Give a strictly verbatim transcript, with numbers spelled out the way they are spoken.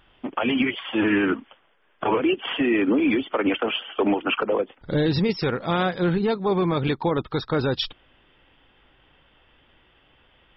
але ёсць гаварыць, ну і ёсць пра нешта, што можна шкадаваць. Зміцер, а як бы вы маглі коротко сказаць, што